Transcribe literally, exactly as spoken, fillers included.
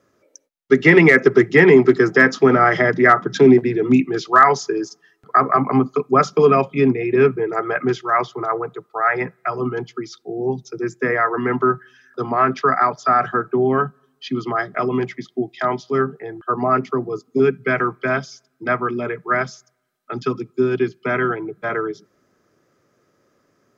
beginning at the beginning, because that's when I had the opportunity to meet Miz Rouse's. I'm, I'm a West Philadelphia native, and I met Miz Rouse when I went to Bryant Elementary School. To this day, I remember the mantra outside her door. She was my elementary school counselor, and her mantra was good, better, best. Never let it rest until the good is better and the better is